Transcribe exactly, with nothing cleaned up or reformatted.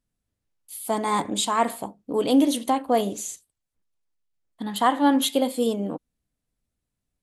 فانا مش عارفة، والانجليش بتاعي كويس. انا مش عارفة بقى المشكلة فين.